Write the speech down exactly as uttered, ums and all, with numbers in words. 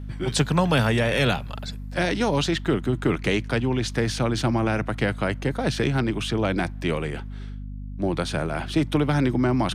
Mutta se Gnomehan jäi elämään sitten. Äh, joo, siis kyllä, kyllä, kyllä. Keikkajulisteissa oli sama lärpäke ja kaikkea. Kai se ihan niin kuin sillain nätti oli ja muuta sälää. Siitä tuli vähän niin kuin meidän